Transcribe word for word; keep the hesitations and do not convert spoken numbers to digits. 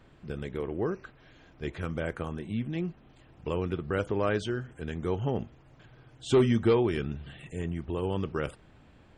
Then they go to work, they come back on the evening, blow into the breathalyzer, and then go home. So you go in and you blow on the breath.